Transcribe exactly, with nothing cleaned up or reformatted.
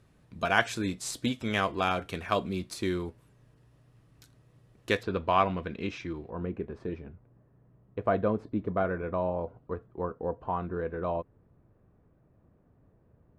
but actually speaking out loud can help me to get to the bottom of an issue or make a decision. If I don't speak about it at all, or, or, or ponder it at all,